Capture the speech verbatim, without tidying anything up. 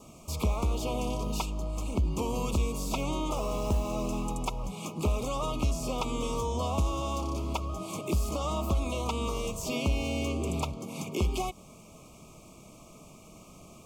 Скажешь, будет зима, дороги замело, и снова не найти. И как